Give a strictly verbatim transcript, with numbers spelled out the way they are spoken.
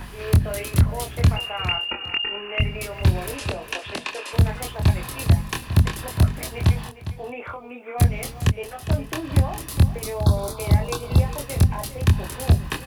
Mi hijo se pasa un nervio muy bonito, pues esto es una cosa parecida. Es como tener un hijo millones que no son tuyos, pero te da alegría porque has hecho tú.